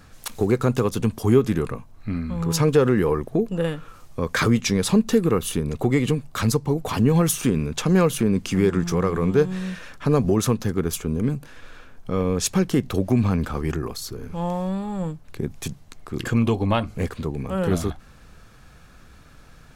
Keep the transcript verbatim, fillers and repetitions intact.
고객한테 가서 좀 보여드려라. 음. 그 상자를 열고 네. 어, 가위 중에 선택을 할 수 있는 고객이 좀 간섭하고 관여할 수 있는 참여할 수 있는 기회를 음. 주어라 그러는데 하나 뭘 선택을 해서 줬냐면 어, 십팔 케이 도금한 가위를 넣었어요. 어. 그, 그, 금도금한? 네, 금도금한. 네. 그래서